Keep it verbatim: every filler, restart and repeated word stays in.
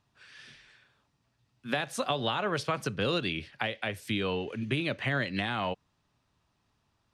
That's a lot of responsibility, I, I feel. And being a parent now,